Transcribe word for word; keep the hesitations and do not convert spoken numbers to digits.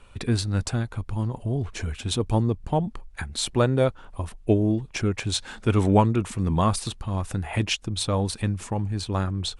It is an attack upon all churches, upon the pomp and splendour of all churches that have wandered from the Master's path and hedged themselves in from his lambs.